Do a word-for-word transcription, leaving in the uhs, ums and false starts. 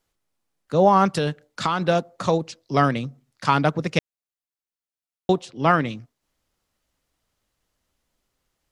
Go on to Conduct Coach Learning, Conduct with a K, Coach Learning.